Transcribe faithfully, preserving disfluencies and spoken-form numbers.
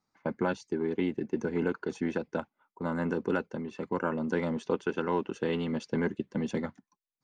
Plasti või riideid ei tohi lõkkes visata, kuna nende põletamise korral on tegemist otsese looduse ja inimeste mürgitamisega.